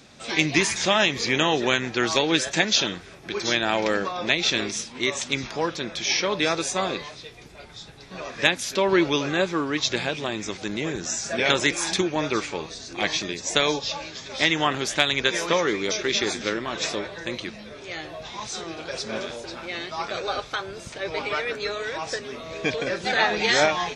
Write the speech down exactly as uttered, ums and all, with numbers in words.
In these times, you know, when there's always tension between our nations, it's important to show the other side. That story will never reach the headlines of the news because it's too wonderful, actually. So anyone who's telling that story, we appreciate it very much. So thank you. Yeah, yeah. You've got a lot of fans over here in Europe and England. So, yeah.